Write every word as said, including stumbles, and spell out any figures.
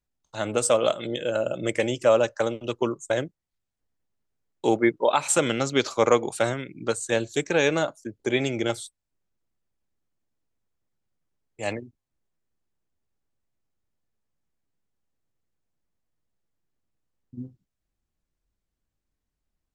هندسه ولا م- آه، ميكانيكا ولا الكلام ده كله، فاهم؟ وبيبقوا احسن من ناس بيتخرجوا، فاهم؟ بس هي الفكره هنا في التريننج نفسه. يعني